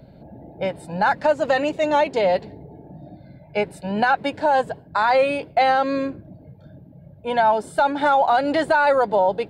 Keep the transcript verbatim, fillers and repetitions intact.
It's not because of anything I did. It's not because I am, you know, somehow undesirable.